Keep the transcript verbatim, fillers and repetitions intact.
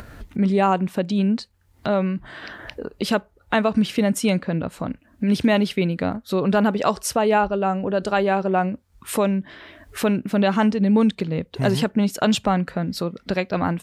Milliarden verdient. Ähm, ich habe einfach mich finanzieren können davon. Nicht mehr, nicht weniger. So, und dann habe ich auch zwei Jahre lang oder drei Jahre lang von, von, von der Hand in den Mund gelebt. Mhm. Also ich habe mir nichts ansparen können, so direkt am Anfang.